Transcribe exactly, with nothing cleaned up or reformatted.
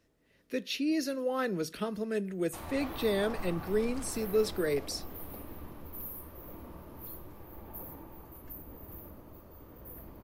The cheese and wine was complemented with fig jam and green seedless grapes.